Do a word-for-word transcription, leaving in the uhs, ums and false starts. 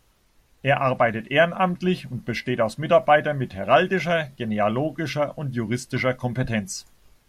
Er arbeitet ehrenamtlich und besteht aus Mitarbeitern mit heraldischer, genealogischer und juristischer Kompetenz.